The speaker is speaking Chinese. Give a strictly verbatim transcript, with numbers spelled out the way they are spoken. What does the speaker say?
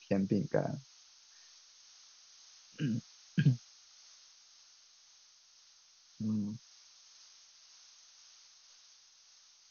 甜饼干。嗯。